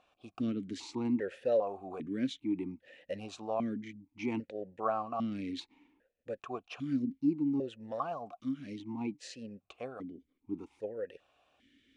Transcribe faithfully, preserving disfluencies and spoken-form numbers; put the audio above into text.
He thought of the slender fellow who had rescued him and his large, gentle brown eyes. But to a child, even those mild eyes might seem terrible with authority.